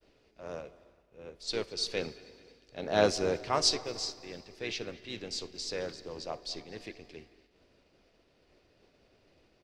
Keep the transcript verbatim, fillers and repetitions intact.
uh, uh, surface film. And as a consequence, the interfacial impedance of the cells goes up significantly.